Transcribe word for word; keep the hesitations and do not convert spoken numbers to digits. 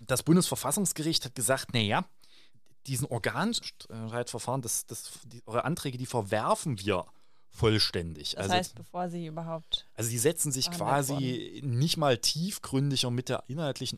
das Bundesverfassungsgericht hat gesagt, naja, diesen Organstreitverfahren, das, das, die, eure Anträge, die verwerfen wir vollständig. Das also, heißt, bevor sie überhaupt... Also die setzen sich quasi nicht mal tiefgründiger mit der inhaltlichen